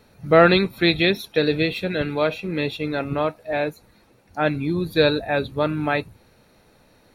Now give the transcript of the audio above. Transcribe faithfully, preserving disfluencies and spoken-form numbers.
Burning fridges, television and washing machine are not as unusual as one might